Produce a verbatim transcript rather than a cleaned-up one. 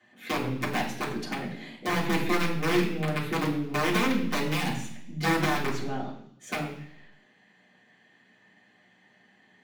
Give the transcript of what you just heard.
feeling the best at the time. And if you're feeling great and you want to feel even lighter, then yes, do that as well. So